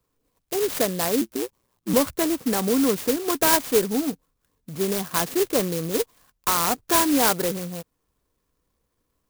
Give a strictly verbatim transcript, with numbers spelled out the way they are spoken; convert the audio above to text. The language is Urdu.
ان صناعی کے مختلف نمونوں سے متاثر ہوں جنہیں حاصل کرنے میں آپ کامیاب رہے ہیں۔